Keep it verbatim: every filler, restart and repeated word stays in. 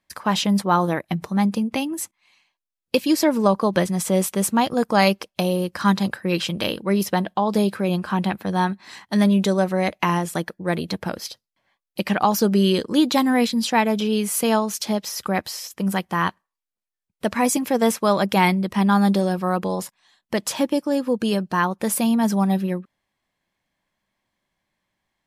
questions while they're implementing things. If you serve local businesses, this might look like a content creation day where you spend all day creating content for them and then you deliver it as like ready to post. It could also be lead generation strategies, sales tips, scripts, things like that. The pricing for this will, again, depend on the deliverables, but typically will be about the same as one of your